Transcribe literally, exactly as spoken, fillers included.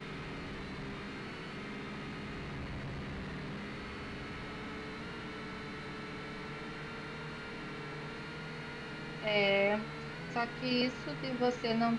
É, só que isso de você não